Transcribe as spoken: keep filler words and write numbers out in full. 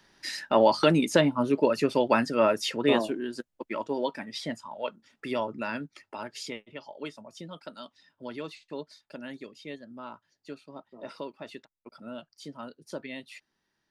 呃，我和你这样，如果就说玩这个球类是人比较多，我感觉现场我比较难把它协调好。为什么？经常可能我要求，可能有些人吧，就说哎，和我快去打，可能经常这边去。